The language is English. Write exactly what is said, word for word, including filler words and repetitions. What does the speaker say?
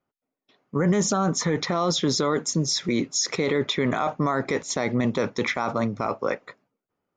Renaissance Hotels, Resorts and Suites cater to an upmarket segment of the traveling public.